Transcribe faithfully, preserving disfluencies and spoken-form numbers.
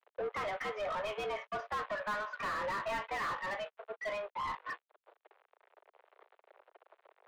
In tale occasione viene spostato il vano scala e alterata la distribuzione interna.